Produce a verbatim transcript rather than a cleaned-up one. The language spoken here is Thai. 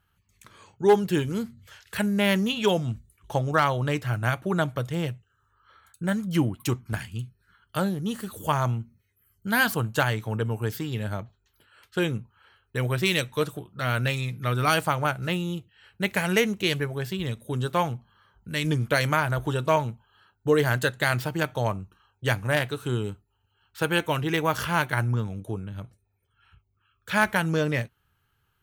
รวมถึงคะแนนนิยมของเราในฐานะผู้นำประเทศนั้นอยู่จุดไหนเออนี่คือความน่าสนใจของเดโมคราซีนะครับซึ่งเดโมคราซีเนี่ยก็ในเราจะเล่าให้ฟังว่าในในการเล่นเกมเดโมคราซีเนี่ยคุณจะต้องในหนึ่งไตรมาสนะคุณจะต้องบริหารจัดการทรัพยากรอย่างแรกก็คือทรัพยากรที่เรียกว่าค่าการเมืองของคุณนะครับค่าการเมืองเนี่ย